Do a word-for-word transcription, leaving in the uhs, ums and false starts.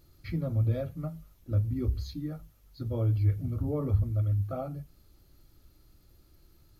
In medicina moderna la biopsia svolge un ruolo fondamentale